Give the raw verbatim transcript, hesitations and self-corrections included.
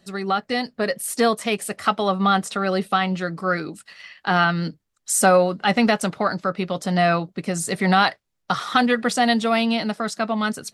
reluctant, but it still takes a couple of months to really find your groove. Um, so I think that's important for people to know, because if you're not one hundred percent enjoying it in the first couple months, it's